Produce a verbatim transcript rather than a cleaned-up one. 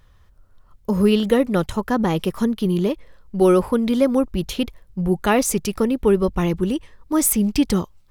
Wheel guard নথকা bike এখন কিনিলে বৰষুণ দিলে মোৰ পিঠিত বোকাৰ ছিটিকনি পৰিব পাৰে বুলি মই চিন্তিত।